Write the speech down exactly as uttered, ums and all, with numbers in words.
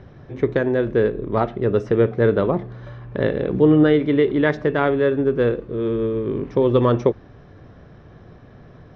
kökenleri de var ya da sebepleri de var. Bununla ilgili ilaç tedavilerinde de çoğu zaman çok